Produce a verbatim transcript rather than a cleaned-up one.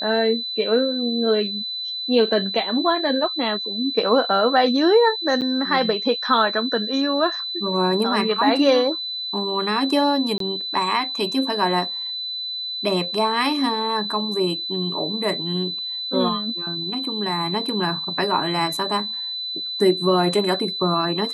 ờ, kiểu người nhiều tình cảm quá nên lúc nào cũng kiểu ở vai dưới á, nên Ừ. hay bị thiệt thòi trong tình yêu á. Ừ, nhưng mà Tội nghiệp nói bả chứ, ghê. ồ nói chứ nhìn bà thiệt chứ phải gọi là đẹp gái ha, công việc ừ, ổn định rồi, Ừ. rồi nói chung là nói chung là phải gọi là sao ta, tuyệt vời trên cả tuyệt vời, nói